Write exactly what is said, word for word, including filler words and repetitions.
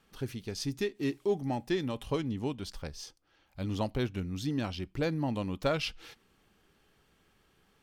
notre efficacité et augmenter notre niveau de stress. Elle nous empêche de nous immerger pleinement dans nos tâches